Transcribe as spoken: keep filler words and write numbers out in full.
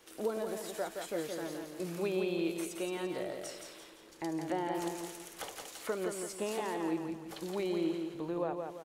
one of the structures, and we scanned it, and then from the scan we we blew up